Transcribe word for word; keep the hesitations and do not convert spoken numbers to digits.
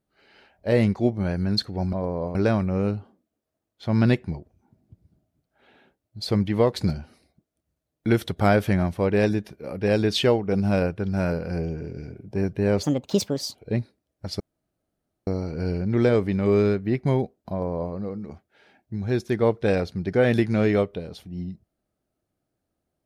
er i en gruppe af mennesker, hvor man laver noget, som man ikke må. Som de voksne løfter pegefingeren for, det er lidt, og det er lidt sjovt, den her, den her, øh, det, det er sådan lidt kispus, ikke? Altså, øh, nu laver vi noget, vi ikke må, og nu, nu, vi må helst ikke opdage os, men det gør egentlig ikke noget, I opdager os, fordi